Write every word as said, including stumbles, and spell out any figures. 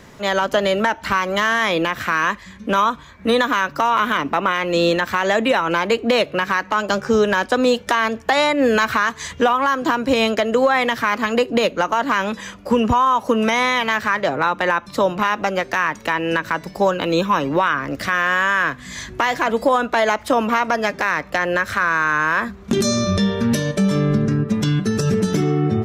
เนี่ยเราจะเน้นแบบทานง่ายนะคะเนาะนี่นะคะก็อาหารประมาณนี้นะคะแล้วเดี๋ยวนะเด็กๆนะคะตอนกลางคืนนะจะมีการเต้นนะคะร้องรำทำเพลงกันด้วยนะคะทั้งเด็กๆแล้วก็ทั้งคุณพ่อคุณแม่นะคะเดี๋ยวเราไปรับชมภาพบรรยากาศกันนะคะทุกคนอันนี้หอยหวานค่ะไปค่ะทุกคนไปรับชมภาพบรรยากาศกันนะคะ